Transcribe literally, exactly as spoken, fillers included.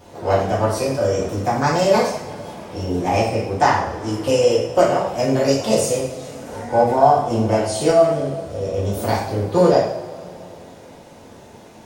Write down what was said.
cuarenta por ciento de distintas maneras y la he ejecutado. Y que, bueno, enriquece como inversión en infraestructura